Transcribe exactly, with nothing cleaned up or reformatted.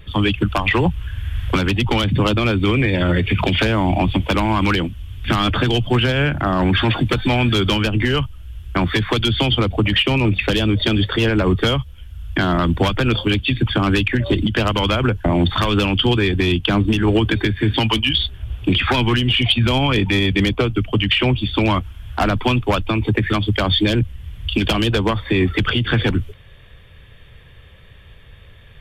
cents véhicules par jour. On avait dit qu'on resterait dans la zone et, euh, et c'est ce qu'on fait en, en s'installant à Mauléon. C'est un très gros projet, euh, on change complètement de, d'envergure, et on fait fois deux cents sur la production, donc il fallait un outil industriel à la hauteur. Euh, pour rappel, notre objectif c'est de faire un véhicule qui est hyper abordable. Euh, on sera aux alentours des, des quinze mille euros T T C sans bonus, donc il faut un volume suffisant et des, des méthodes de production qui sont euh, à la pointe pour atteindre cette excellence opérationnelle qui nous permet d'avoir ces, ces prix très faibles.